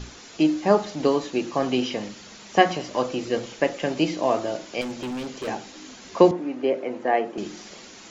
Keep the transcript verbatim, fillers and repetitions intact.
It helps those with conditions such as autism spectrum disorder and dementia cope with their anxieties.